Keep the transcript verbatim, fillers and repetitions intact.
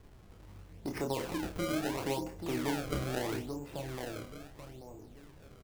It's about fifteen minutes walk to Yung Sheng Mall.